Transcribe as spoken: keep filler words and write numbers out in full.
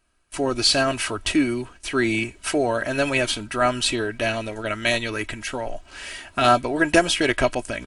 for the sound for two, three, four, and then we have some drums here down that we're going to manually control. Uh, but we're going to demonstrate a couple things.